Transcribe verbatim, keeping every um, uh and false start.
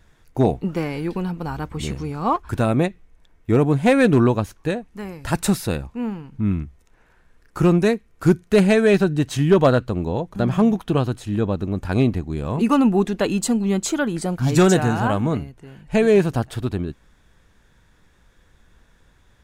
네, 요건 한번 알아보시고요. 네. 그 다음에 여러분 해외 놀러 갔을 때 네. 다쳤어요. 음. 음. 그런데 그때 해외에서 이제 진료받았던 거, 그 다음에 음. 한국 들어와서 진료받은 건 당연히 되고요. 이거는 모두 다 이천구 년 칠월 이전 가입자. 이전에 된 사람은 네네. 해외에서 다쳐도 됩니다.